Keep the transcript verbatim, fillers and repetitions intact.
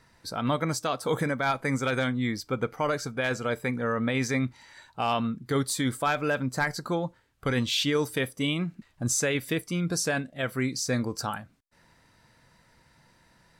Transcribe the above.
So I'm not going to start talking about things that I don't use, but the products of theirs that I think they're amazing. Um, go to five eleven Tactical, put in Shield fifteen, and save fifteen percent every single time.